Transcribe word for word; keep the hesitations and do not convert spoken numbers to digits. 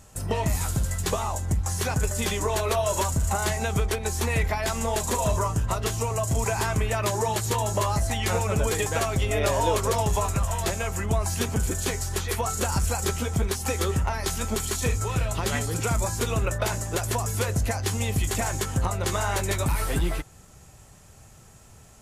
Bow, slap it till he roll over. I ain't never been a snake, I am no cobra. I just roll up all the ammy, I don't roll sober. I see you rolling with your doggy in an old Rover. And everyone's slipping for chicks. Fuck that, I slap the clip in the stick. I ain't slipping for shit. I used to drive, I'm still on the back. Like fuck feds, catch me if you can. I'm the man, nigga. And you can